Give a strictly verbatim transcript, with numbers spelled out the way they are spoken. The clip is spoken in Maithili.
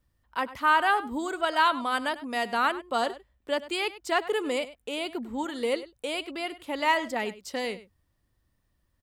अठारह भूर वला मानक मैदान पर प्रत्येक चक्रमे एक भूर लेल एक बेर खेलायल जाइत छै।